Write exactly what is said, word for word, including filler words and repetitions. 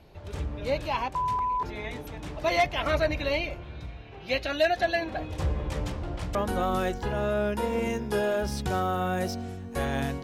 ये क्या है भाई, ये कहाँ से निकले ये ये चल ले ना चल ले इन पे। From thy throne in the skies and